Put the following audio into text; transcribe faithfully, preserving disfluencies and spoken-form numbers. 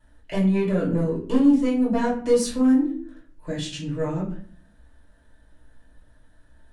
"And you don't know anything about this one?" questioned Rob.